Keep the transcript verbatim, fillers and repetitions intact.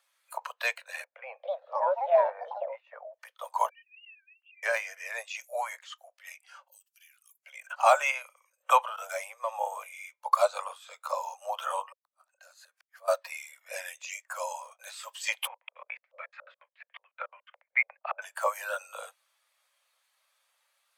Kako tekne je plin, je upitno korištenje jer je L N G uvijek skuplji od prirodnog plina. Ali dobro da ga imamo i pokazalo se kao mudra odluka da se prihvati L N G kao ne supstitut, ali kao jedan